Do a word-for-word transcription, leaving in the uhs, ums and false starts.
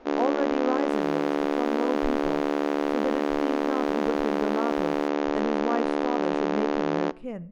already rising there upon no people, so that it pleased not even King Donato that his wife's father should make him their kin.